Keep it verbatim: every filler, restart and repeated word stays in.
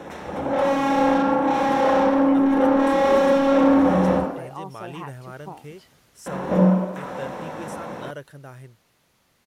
पंहिंजे माली वहिंवारनि खे सवलो ऐं तरतीब सां न रखंदा आहिनि।